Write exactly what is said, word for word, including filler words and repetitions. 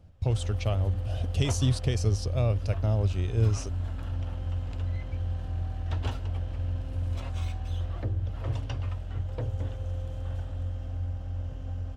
poster child case use cases of technology is